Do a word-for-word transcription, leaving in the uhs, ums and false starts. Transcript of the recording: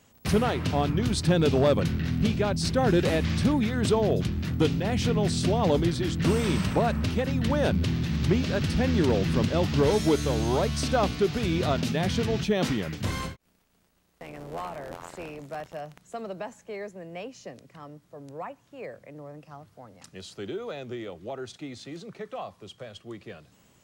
Tonight on News ten at eleven, he got started at two years old. The national slalom is his dream, but can he win? Meet a ten-year-old from Elk Grove with the right stuff to be a national champion. In the water, see, but uh, some of the best skiers in the nation come from right here in Northern California. Yes, they do, and the uh, water ski season kicked off this past weekend.